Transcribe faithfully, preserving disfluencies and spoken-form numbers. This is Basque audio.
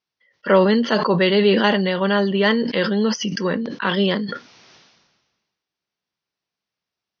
Proventzako bere bigarren egonaldian egingo zituen, agian.